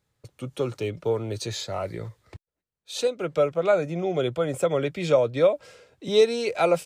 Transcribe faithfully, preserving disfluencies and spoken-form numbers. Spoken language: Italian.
tutto il tempo necessario. Sempre per parlare di numeri, poi iniziamo l'episodio. Ieri alla